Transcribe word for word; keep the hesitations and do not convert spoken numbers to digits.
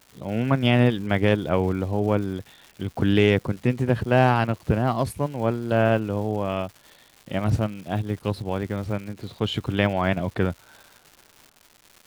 عموما يعني المجال او اللي هو ال... الكلية كنت انت داخلها عن اقتناع اصلا، ولا اللي هو يعني مثلا اهلك غصبوا عليك مثلا ان انت تخشي كلية معينة او كده؟